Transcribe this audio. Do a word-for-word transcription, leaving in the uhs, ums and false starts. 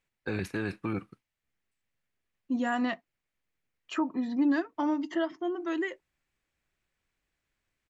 Evet, evet, buyur. Yani çok üzgünüm ama bir taraftan da böyle